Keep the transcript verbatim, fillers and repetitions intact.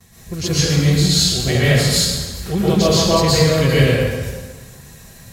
procediments oberts. Un dels quals és el que